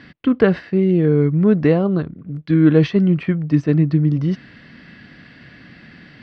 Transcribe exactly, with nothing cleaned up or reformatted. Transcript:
tout à fait, heu, moderne de la chaîne YouTube des années deux mille dix.